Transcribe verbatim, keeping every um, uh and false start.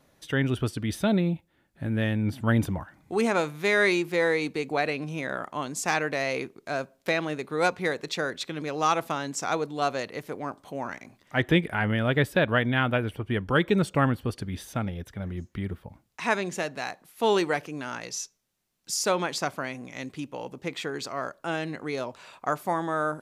strangely supposed to be sunny and then rain some more. We have a very, very big wedding here on Saturday. A family that grew up here at the church. It's going to be a lot of fun. So I would love it if it weren't pouring. I think, I mean, like I said, right now that there's supposed to be a break in the storm. It's supposed to be sunny. It's going to be beautiful. Having said that, fully recognize so much suffering and people. The pictures are unreal. Our former